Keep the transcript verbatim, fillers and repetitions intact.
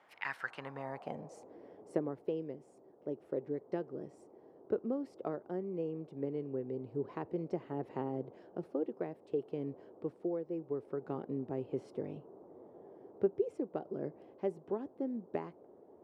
African Americans. Some are famous, like Frederick Douglass, but most are unnamed men and women who happen to have had a photograph taken before they were forgotten by history. But Bisa Butler has brought them back